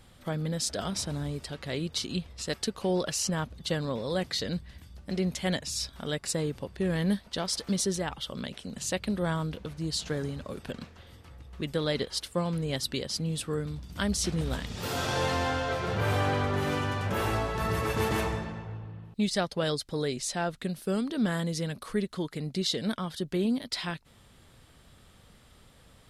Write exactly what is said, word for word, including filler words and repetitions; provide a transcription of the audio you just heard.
Prime Minister Sanae Takaichi set to call a snap general election, and in tennis, Alexei Popyrin just misses out on making the second round of the Australian Open. With the latest from the S B S Newsroom, I'm Sydney Lang. New South Wales Police have confirmed a man is in a critical condition after being attacked.